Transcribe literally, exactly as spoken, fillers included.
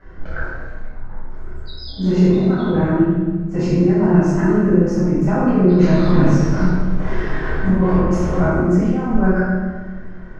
Za siedmioma chórami, za siedmioma lasami były sobie całkiem duże królestwa. Było królestwo bawiących jąbek,